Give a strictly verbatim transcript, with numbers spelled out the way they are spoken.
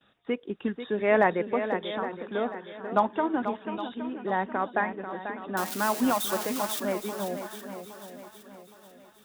et culturelle n'avait pas cette chance-là. Donc, quand on a réfléchi la campagne de sociofinancement, oui, on souhaitait continuer à aider nos